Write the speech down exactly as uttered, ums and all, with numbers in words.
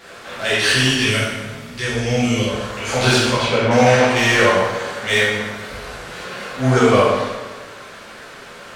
a écrit des, des romans de, de fantasy principalement, et, euh, mais, où le,